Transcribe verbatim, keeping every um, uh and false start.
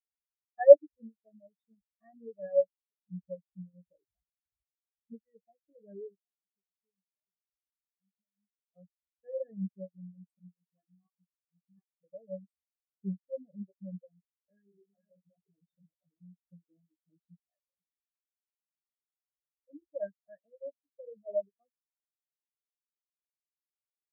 Purchasing information and without personal data. This is actually very of further improving information and surveillance to full independent early identification and communication cycles. Users are able to study how